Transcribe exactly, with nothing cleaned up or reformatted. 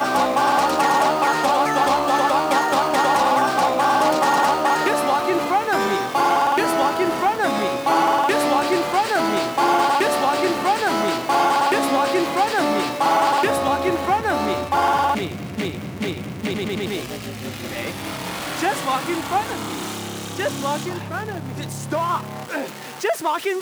Just walk in front of me. Just walk in front of me. Just walk in front of me. Just walk in front of me. Just walk in front of me. Just walk in front of me. Me, me, me, me, me, me, me. Okay. Just walk in front of me. Just walk in front of me. Stop. Just walk in